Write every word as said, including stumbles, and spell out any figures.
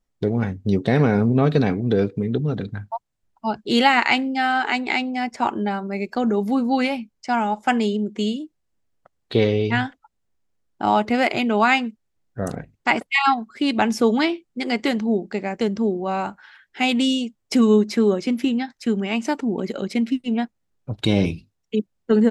Đúng rồi, nhiều cái mà muốn nói cái nào cũng được, miễn đúng là được nè. Ờ, ý là anh ờ, anh anh ờ, chọn ờ, mấy cái câu đố vui vui ấy cho nó funny một tí Ok. nhá. Rồi thế vậy em đố anh, Rồi. tại sao khi bắn súng ấy những cái tuyển thủ, kể cả tuyển thủ ờ, hay đi trừ trừ ở trên phim nhá, trừ mấy anh sát thủ ở ở trên phim nhá, Ok. thì thường